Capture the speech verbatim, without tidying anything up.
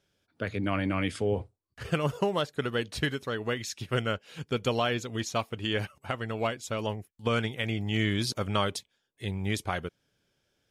back in nineteen ninety-four. And it almost could have been two to three weeks given the, the delays that we suffered here, having to wait so long, learning any news of note in newspapers.